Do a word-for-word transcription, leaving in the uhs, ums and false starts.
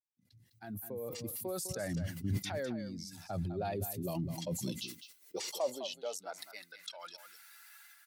And for the first time, retirees have lifelong coverage. Your coverage does not end at all.